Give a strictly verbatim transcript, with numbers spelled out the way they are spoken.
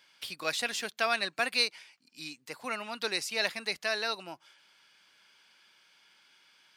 México. Ayer yo estaba en el parque y te juro, en un momento le decía a la gente que estaba al lado como...